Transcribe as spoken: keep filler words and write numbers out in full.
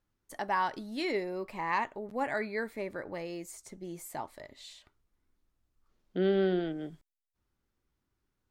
About you, Kat, what are your favorite ways to be selfish? Mm.